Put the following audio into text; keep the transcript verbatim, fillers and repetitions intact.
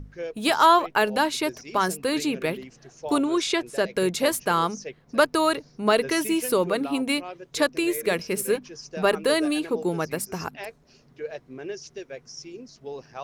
یہِ آو ارداہ شتھ پانٛژتٲجی پٮ۪ٹھ کُنوُہ شتھ ستتٲجی ہَس تام بطور مرکزی صوبن ہٕنٛدِ چھتیس گڑھ حصہٕ برطانوی حکومتس تحت۔